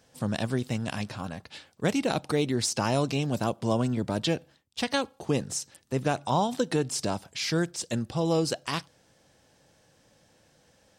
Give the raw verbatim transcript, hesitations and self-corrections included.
From everything iconic. Ready to upgrade your style game without blowing your budget? Check out Quince. They've got all the good stuff, shirts and polos, act